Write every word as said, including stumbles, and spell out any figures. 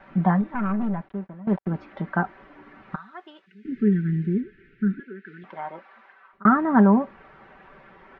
நல்ல ஆடி லக்கேஜ் எல்லாம் எடுத்து வச்சுட்டு இருக்கா. ஆதி ரூமுக்குள்ள வந்து மகர்வை கவனிக்கிறாரு. ஆனாலும்